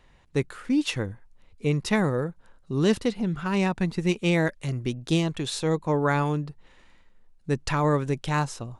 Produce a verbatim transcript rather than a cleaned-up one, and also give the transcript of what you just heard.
The creature, in terror, lifted him high up into the air and began to circle round the tower of the castle.